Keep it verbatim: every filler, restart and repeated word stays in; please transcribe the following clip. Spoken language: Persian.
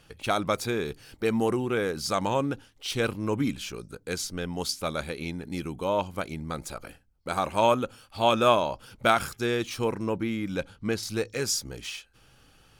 که البته به مرور زمان چرنوبیل شد اسم مصطلح این نیروگاه و این منطقه. به هر حال حالا بخت چرنوبیل مثل اسمش